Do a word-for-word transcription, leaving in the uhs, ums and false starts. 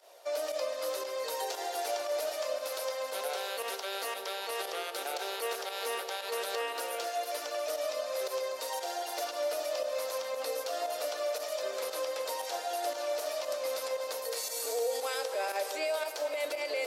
Umwaka si wa kumembele